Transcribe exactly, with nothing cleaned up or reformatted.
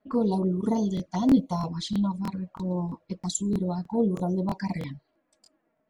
Afrikako lau lurraldetan eta Baxenabarreko eta Zuberoako lurralde bakarrean.